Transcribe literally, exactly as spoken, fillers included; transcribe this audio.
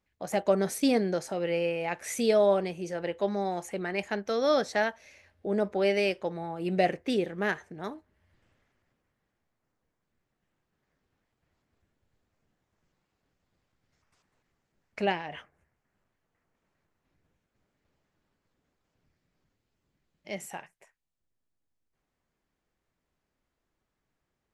O sea, conociendo sobre acciones y sobre cómo se manejan todo, ya uno puede como invertir más, ¿no? Claro, exacto.